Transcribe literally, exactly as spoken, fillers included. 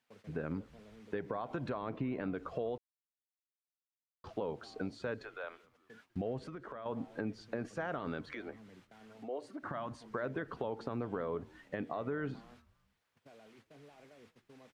them, they brought the donkey and the colt cloaks and said to them, most of the crowd, and, and sat on them, excuse me. Most of the crowd spread their cloaks on the road, and others